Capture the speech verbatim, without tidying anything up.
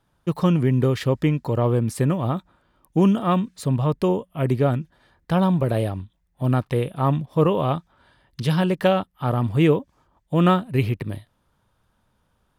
ᱡᱚᱠᱷᱚᱱ ᱩᱭᱱᱰᱳ ᱥᱚᱯᱤᱝ ᱠᱚᱨᱟᱣᱮᱢ ᱥᱮᱱᱚᱜᱼᱟ ᱩᱱ ᱟᱢ ᱥᱚᱢᱵᱷᱚᱵᱚᱛᱚ ᱟᱹᱰᱤᱜᱟᱱ ᱛᱟᱲᱟᱢ ᱵᱟᱲᱟᱭᱟᱢ, ᱚᱱᱟᱛᱮ ᱟᱢ ᱦᱚᱨᱚᱜᱼᱟ ᱡᱟᱦᱟᱸᱞᱮᱠᱟ ᱟᱨᱟᱢ ᱦᱳᱭᱳᱜ ᱚᱱᱟ ᱨᱤᱦᱤᱴ ᱢᱮ ᱾